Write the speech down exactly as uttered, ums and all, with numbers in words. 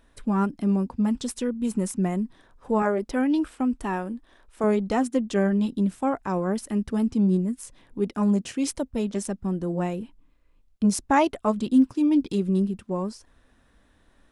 one among Manchester businessmen who are returning from town, for it does the journey in four hours and twenty minutes, with only three stoppages upon the way. In spite of the inclement evening it was,